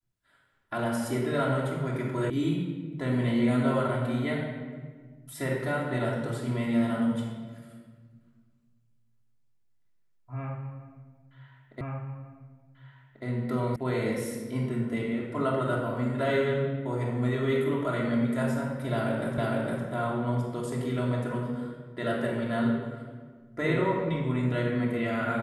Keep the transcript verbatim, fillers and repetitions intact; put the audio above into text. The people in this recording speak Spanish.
A las siete de la noche fue que pude y terminé llegando a Barranquilla cerca de las dos y media de la noche. Entonces, pues intenté por la plataforma InDriver coger un medio vehículo para irme a mi casa, que la verdad, la verdad está a unos doce kilómetros de la terminal, pero ningún InDriver me quería